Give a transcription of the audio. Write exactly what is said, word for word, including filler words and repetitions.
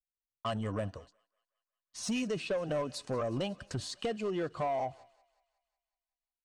on your rental. See the show notes for a link to schedule your call